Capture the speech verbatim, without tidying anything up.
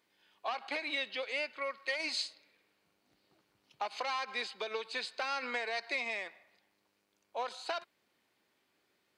और फिर ये जो एक करोड़ तेईस अफराद इस बलूचिस्तान में रहते हैं और सब